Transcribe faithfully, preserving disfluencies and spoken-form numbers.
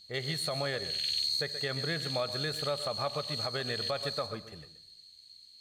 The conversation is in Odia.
ଏହି ସମୟରେ ସେ କେମ୍ବ୍ରିଜ୍ ମଜଲିସ୍‌ର ସଭାପତି ଭାବେ ନିର୍ବାଚିତ ହୋଇଥିଲେ।